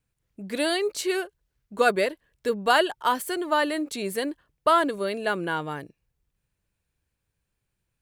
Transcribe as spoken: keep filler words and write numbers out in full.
گرٛٲنۍ چھِ گۄبٮ۪ر تہٕ بَل آسَن والٮ۪ن چیٖزن پانہٕ وٲنۍ لمناوان۔